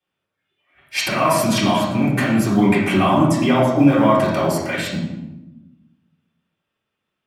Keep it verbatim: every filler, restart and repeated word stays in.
Straßenschlachten können sowohl geplant wie auch unerwartet ausbrechen.